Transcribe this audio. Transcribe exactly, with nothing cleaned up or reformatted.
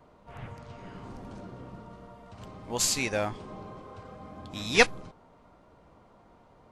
We'll see, though. Yep.